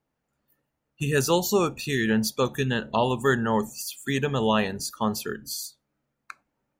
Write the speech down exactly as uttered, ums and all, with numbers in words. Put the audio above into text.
He has also appeared and spoken at Oliver North's Freedom Alliance concerts.